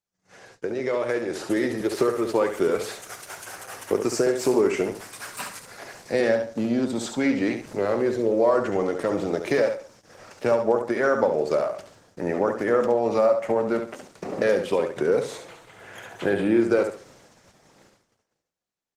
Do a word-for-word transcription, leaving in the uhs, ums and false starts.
Then you go ahead and you squeeze your surface like this with the same solution. And you use a squeegee. Now I'm using a larger one that comes in the kit to help work the air bubbles out. And you work the air bubbles out toward the edge like this. And as you use that